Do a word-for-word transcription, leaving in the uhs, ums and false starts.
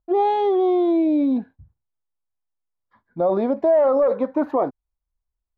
Yay! Now leave it there. Look, get this one.